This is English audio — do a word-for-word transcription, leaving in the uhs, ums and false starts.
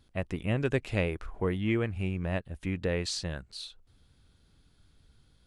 at the end of the cape where you and he met a few days since.